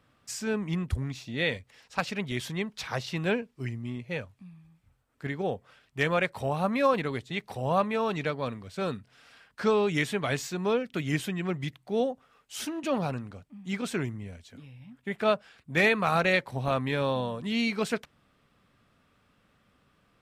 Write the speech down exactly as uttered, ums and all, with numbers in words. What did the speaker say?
말씀인 동시에 사실은 예수님 자신을 의미해요. 음. 그리고 내 말에 거하면이라고 했죠. 이 거하면이라고 하는 것은 그 예수의 말씀을 또 예수님을 믿고 순종하는 것, 음. 이것을 의미하죠. 예. 그러니까 내 말에 거하면 이것을